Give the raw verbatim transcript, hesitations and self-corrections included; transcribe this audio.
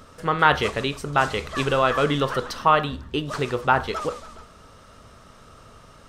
My magic. I need some magic. Even though I've only lost a tiny inkling of magic. What?